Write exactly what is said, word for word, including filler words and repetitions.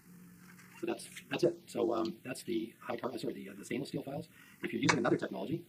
So that's that's it. So um, that's the high car, sorry, the, uh, the stainless steel files. If you're using another technology,